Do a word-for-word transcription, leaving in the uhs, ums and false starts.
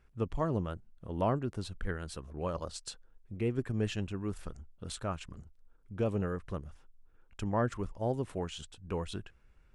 The Parliament, alarmed at this appearance of the Royalists, gave a commission to Ruthven, a Scotchman, governor of Plymouth, to march with all the forces to Dorset,